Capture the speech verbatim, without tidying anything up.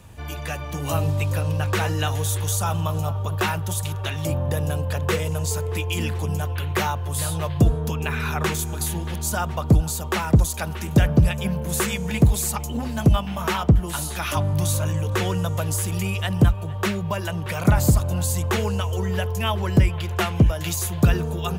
Ikaduhang tikang nakalahos ko sa mga pag-antos, gitaligdan ng kadenang sa tiil ko nakagapos. Nangabugto na haros pagsuot sa bagong sapatos, kantidad nga imposible ko sa una nga mahaplos. Ang kahapdo sa luto na bansilian na kubal, ang garas akong sigo na ulat nga walay gitambal. Isugal ko ang